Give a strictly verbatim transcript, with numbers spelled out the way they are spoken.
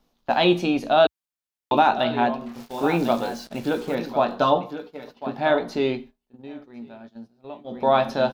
The eighties, early before that, they had Green Brothers. And if you look here, it's quite dull. Compare it to the new Green versions. It's a lot more brighter.